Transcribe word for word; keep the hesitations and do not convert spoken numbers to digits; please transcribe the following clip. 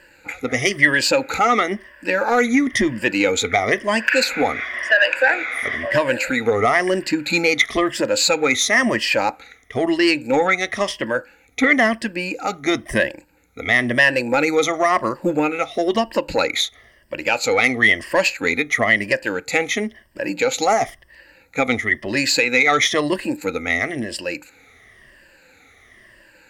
The behavior is so common, there are YouTube videos about it, like this one. Does that make sense? But in Coventry, Rhode Island, two teenage clerks at a Subway sandwich shop, totally ignoring a customer, turned out to be a good thing. The man demanding money was a robber who wanted to hold up the place, but he got so angry and frustrated trying to get their attention that he just left. Coventry police say they are still looking for the man in his late